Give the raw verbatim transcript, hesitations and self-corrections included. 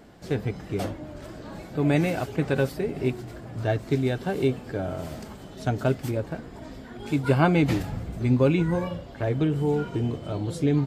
से इफेक्ट किया। तो मैंने अपनी तरफ से एक दायित्व लिया था, एक संकल्प लिया था कि जहाँ में भी बंगाली हो, ट्राइबल हो, मुस्लिम